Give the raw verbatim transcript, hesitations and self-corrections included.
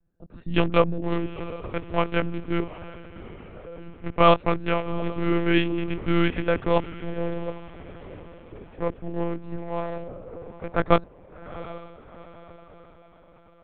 Triangle amoureux, moi j'aime les deux. Je peux pas choisir les deux et c'est d'accord. Tu vois, pour dire, Pentagone.